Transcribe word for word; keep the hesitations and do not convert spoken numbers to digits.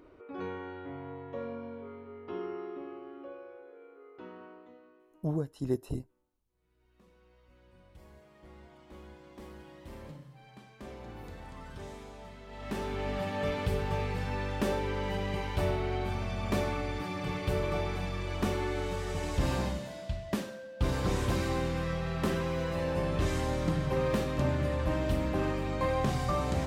Où a-t-il été ?